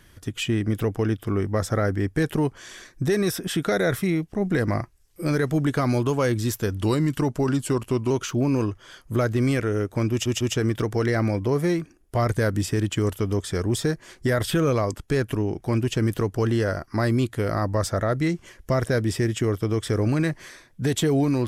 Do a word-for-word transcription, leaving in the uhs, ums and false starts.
și mitropolitului Basarabiei Petru Denis și care ar fi problema. În Republica Moldova există doi mitropoliți ortodoxi, unul, Vladimir, conduce Mitropolia Moldovei, partea Bisericii Ortodoxe Ruse, iar celălalt, Petru, conduce Mitropolia mai mică a Basarabiei, partea Bisericii Ortodoxe Române. De ce unul